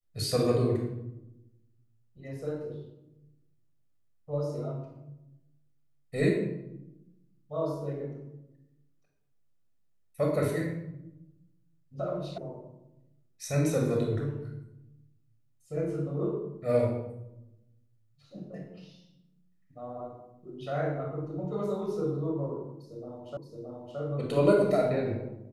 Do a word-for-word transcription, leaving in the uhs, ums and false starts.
السلفادور. يا ساتر. خلاص يا عم. ايه؟ خلاص كده كده. فكر فيها. لا مش حوار. سان سلفادور. سان سلفادور. اه. ما مش عارف، انا كنت ممكن مثلا اقول سلفادور برضه، بس انا مش عارف بس انا مش عارف برضه كنت والله كنت عديها لك.